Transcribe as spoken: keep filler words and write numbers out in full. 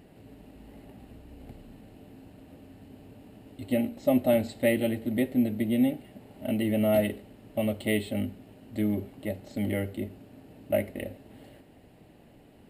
You can sometimes fail a little bit in the beginning, and even I on occasion do get some jerky like that.